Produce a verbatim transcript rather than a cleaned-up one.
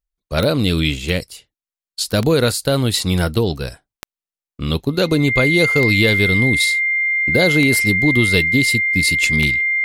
Пора мне уезжать. С тобой расстанусь ненадолго. Но куда бы ни поехал, я вернусь, даже если буду за десять тысяч миль.